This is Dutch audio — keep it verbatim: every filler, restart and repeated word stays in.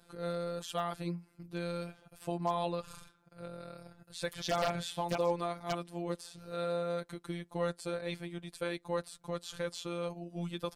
uh, Swaving, de voormalig uh, secretaris van Donar, aan het woord. Uh, kun, kun je kort, uh, een van jullie twee, kort, kort schetsen hoe, hoe je dat